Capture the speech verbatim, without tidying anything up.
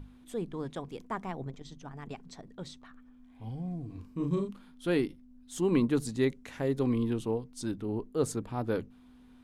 最多的重点，大概我们就是抓那两成二十趴。哦，嗯哼，所以书名就直接开宗明义就说只读二十趴的